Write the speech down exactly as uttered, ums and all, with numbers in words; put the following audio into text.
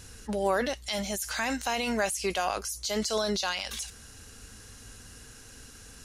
Ward and his crime-fighting rescue dogs, Gentle and Giant.